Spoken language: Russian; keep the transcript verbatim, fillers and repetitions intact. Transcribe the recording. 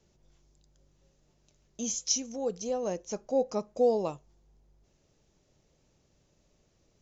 из чего делается кока кола